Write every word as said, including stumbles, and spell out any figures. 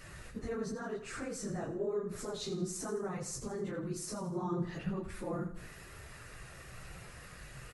But there was not a trace of that warm, flushing sunrise splendor we so long had hoped for.